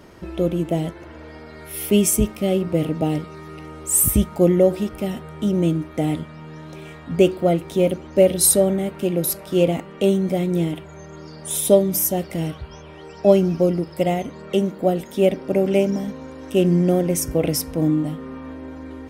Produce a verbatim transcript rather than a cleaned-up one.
autoridad física y verbal, psicológica y mental de cualquier persona que los quiera engañar, sonsacar o involucrar en cualquier problema que no les corresponda.